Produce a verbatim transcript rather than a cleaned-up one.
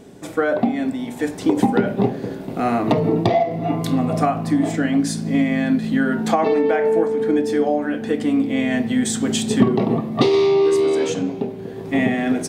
fret and the fifteenth fret um, on the top two strings, and you're toggling back and forth between the two, alternate picking, and you switch to this position, and it's